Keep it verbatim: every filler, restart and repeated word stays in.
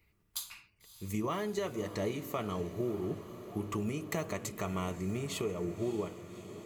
Viwanja vya Taifa na Uhuru hutumika katika maadhimisho ya uhuru wa